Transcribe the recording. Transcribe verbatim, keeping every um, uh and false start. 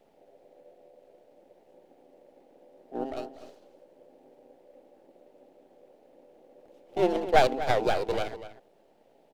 รู้ไหมที่มันกลายเป็นข่าวใหญ่ไปแล้ว